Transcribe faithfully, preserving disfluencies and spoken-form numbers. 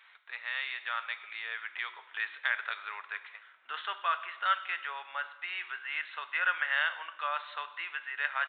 हैं ये जानने के लिए वीडियो को प्लीज एंड तक जरूर देखें। दोस्तों, पाकिस्तान के जो मजहबी वजीर सऊदी अरब में हैं उनका सऊदी वजीर हज